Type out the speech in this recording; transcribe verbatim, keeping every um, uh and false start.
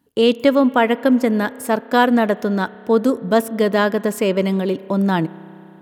ഏറ്റവും പഴക്കം ചെന്ന സർക്കാർ നടത്തുന്ന പൊതു ബസ് ഗതാഗത സേവനങ്ങളിൽ ഒന്നാണ്